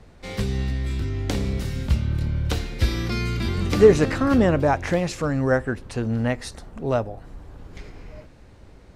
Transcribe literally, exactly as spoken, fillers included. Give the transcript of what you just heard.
There's a comment about transferring records to the next level.